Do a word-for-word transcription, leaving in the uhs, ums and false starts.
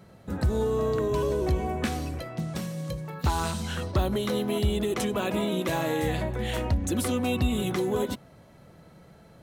Ah, Bami, me, the Tumadina, Tim Sumidi,